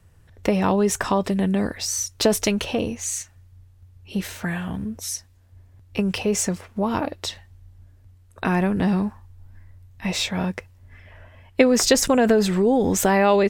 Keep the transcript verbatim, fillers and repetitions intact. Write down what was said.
They always called in a nurse, just in case. He frowns. In case of what? I don't know. I shrug. It was just one of those rules I always